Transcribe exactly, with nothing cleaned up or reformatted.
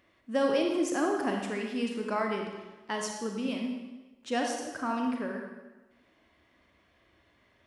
Though in his own country he is regarded as plebeian, just a common cur.